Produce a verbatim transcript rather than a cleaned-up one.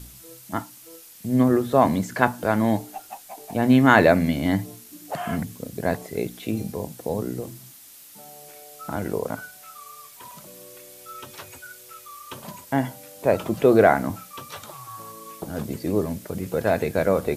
Ma non lo so, mi scappano gli animali a me, eh. Comunque, grazie del cibo, pollo. Allora. Eh, dai, tutto grano. Allora, di sicuro un po' di patate, carote,